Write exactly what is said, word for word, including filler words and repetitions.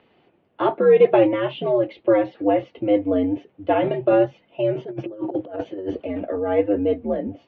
Operated by National Express West Midlands, Diamond Bus, Hanson's Local Buses, and Arriva Midlands.